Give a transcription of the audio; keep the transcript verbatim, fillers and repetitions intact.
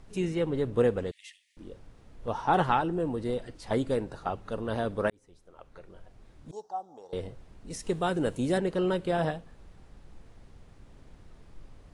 चीज़ ये मुझे बुरे भले का शौक दिया। तो हर हाल में मुझे अच्छाई का इंतखाब करना है, बुराई से इज्तनाब करना है, ये काम मेरे हैं। इसके बाद नतीजा निकलना क्या है,